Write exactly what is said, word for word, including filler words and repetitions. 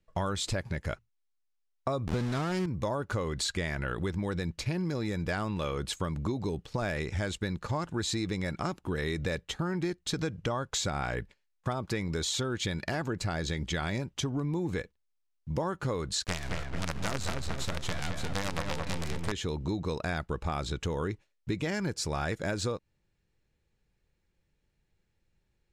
Ars Technica. A benign barcode scanner with more than ten million downloads from Google Play has been caught receiving an upgrade that turned it to the dark side, prompting the search and advertising giant to remove it. Barcode Scanner, one of dozens of such apps available in the official Google app repository, began its life as a